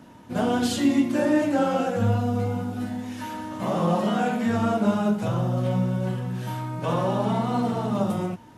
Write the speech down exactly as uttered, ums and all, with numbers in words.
наши тегара, аргянатар.